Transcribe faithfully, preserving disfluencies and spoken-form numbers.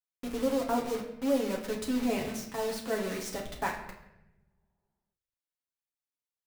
With a little outward fling of her two hands, Alice Greggory stepped back.